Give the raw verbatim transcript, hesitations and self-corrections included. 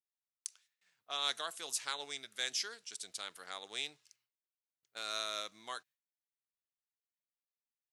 Uh, Garfield's Halloween Adventure, just in time for Halloween. Uh, Mark